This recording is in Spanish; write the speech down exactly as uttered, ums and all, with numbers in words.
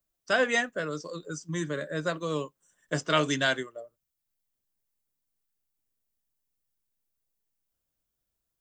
Sabe bien, pero es, es muy diferente, es algo extraordinario, la verdad.